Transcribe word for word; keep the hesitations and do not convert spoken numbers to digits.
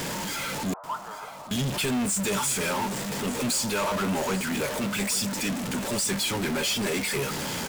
Linkensderfer ont considérablement réduit la complexité de conception des machines à écrire.